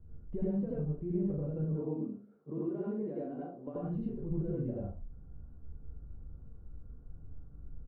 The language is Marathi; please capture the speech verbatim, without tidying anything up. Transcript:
त्यांच्या भक्तीने प्रसन्न होऊन रुद्राने त्यांना वांछित पुत्र दिला.